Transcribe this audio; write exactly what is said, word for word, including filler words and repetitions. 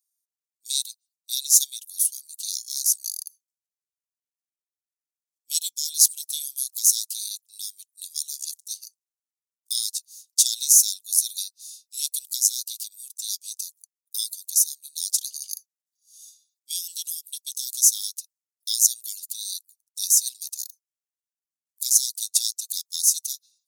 میری یعنی سمیر گوسوامی کی آواز میں۔ میری بال اسمرتیوں میں قزاقی ایک نہ مٹنے والا ویکتی ہے۔ آج چالیس سال گزر گئے لیکن قزاقی کی مورتی ابھی تک آنکھوں کے سامنے ناچ رہی ہے۔ میں ان دنوں اپنے پتا کے ساتھ اعظم گڑھ کی ایک تحصیل میں تھا۔ قزاقی جاتی کا پاسی تھا